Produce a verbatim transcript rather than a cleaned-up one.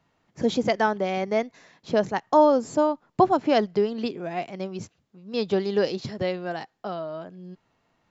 So she sat down there and then she was like, oh, so both of you are doing lit right? And then we me and Jolene look at each other and we were like, uh